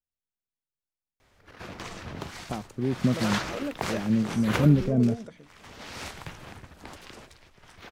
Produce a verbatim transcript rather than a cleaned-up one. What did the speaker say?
تدفع فلوس مثلا يعني معتمد كام مثلا؟